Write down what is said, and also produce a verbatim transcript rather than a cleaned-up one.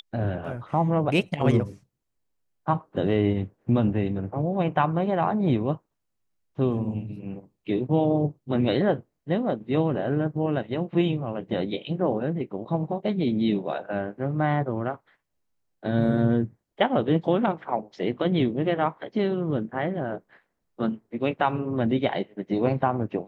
Ờ, Ờ, không đâu bạn. ghét nhau hay gì Ừ, không? không, tại vì mình thì mình không có quan tâm mấy cái đó nhiều á. Thường Ừ. kiểu vô mình nghĩ là nếu mà vô để lên vô làm giáo viên hoặc là trợ giảng rồi á thì cũng không có cái gì nhiều gọi là drama rồi đó. Ờ, Ừ. chắc là bên khối văn phòng sẽ có nhiều mấy cái đó chứ mình thấy là mình thì quan tâm mình đi dạy thì mình chỉ quan tâm là chuẩn